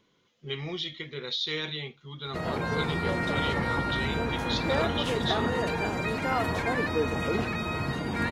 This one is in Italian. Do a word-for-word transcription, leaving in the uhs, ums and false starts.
Le musiche della serie includono canzoni di autori emergenti e scenari speciali.